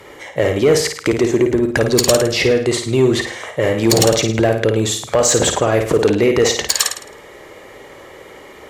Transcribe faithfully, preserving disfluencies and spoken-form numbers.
And yes, give this video a big thumbs up button, share this news. And you are watching Black Dot News. Must subscribe for the latest